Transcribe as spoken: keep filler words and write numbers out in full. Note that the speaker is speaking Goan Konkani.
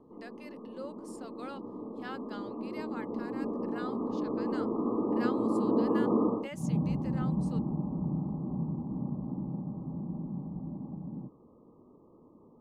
म्हणटकीर लोक सगळो ह्या गांवगिऱ्या वाठारांत रावंक शकना, रावूं सोदना ते सिटींत रावंक सोद